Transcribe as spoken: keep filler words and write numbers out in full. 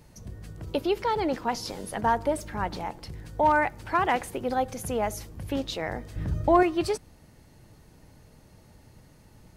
If you've got any questions about this project, or products that you'd like to see us feature, or you just